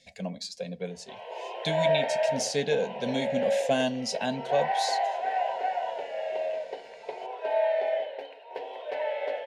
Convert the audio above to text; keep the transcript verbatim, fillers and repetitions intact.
economic sustainability. Do we need to consider the movement of fans and clubs?